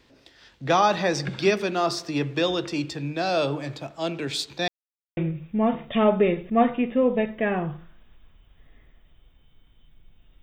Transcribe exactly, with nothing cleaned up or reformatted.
God has given us the ability to know and to understand. Most taubes, most kitó bekau.